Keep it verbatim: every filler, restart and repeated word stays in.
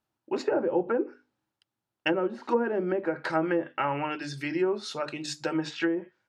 we'll just have it open, and I'll just go ahead and make a comment on one of these videos so I can just demonstrate